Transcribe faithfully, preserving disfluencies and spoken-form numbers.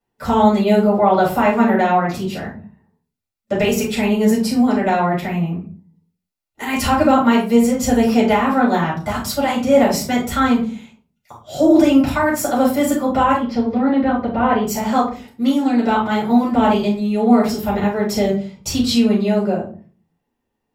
call in the yoga world a five hundred hour teacher. The basic training is a two hundred hour training. And I talk about my visit to the cadaver lab. That's what I did. I've spent time holding parts of a physical body to learn about the body, to help me learn about my own body and yours if I'm ever to teach you in yoga.